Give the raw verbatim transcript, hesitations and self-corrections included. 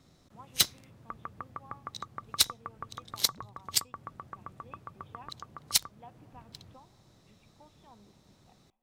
Moi, je suis, quand j'ai besoin d'extérioriser par rapport à un fait qui m'est arrivé, déjà, la plupart du temps, je suis consciente de ce qui se passe.